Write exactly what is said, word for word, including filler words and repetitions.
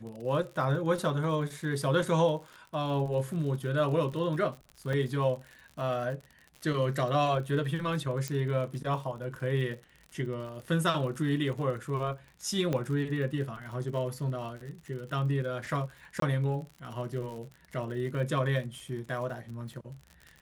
我我打的我小的时候是小的时候，呃，我父母觉得我有多动症，所以就呃就找到觉得乒乓球是一个比较好的可以这个分散我注意力或者说吸引我注意力的地方，然后就把我送到这个当地的少少年宫，然后就找了一个教练去带我打乒乓球。